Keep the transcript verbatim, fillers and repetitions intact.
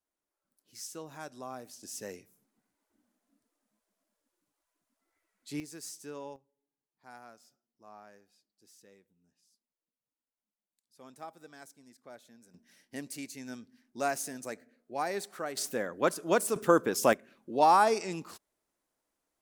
He still had lives to save. Jesus still has lives to save in this. So on top of them asking these questions and him teaching them lessons, like, why is Christ there? What's, what's the purpose? Like, why include